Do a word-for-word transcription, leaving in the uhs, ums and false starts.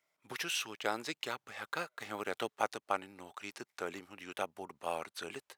بہٕ چھُس سونٛچان زِ کیٛاہ بہٕ ہٮ۪کا کینٛہو رٮ۪تو پتہٕ پنٕنۍ نوکری تہٕ تعلیٖم ہُنٛد یوٗتاہ بوٚڑ بار ژٲلِتھ۔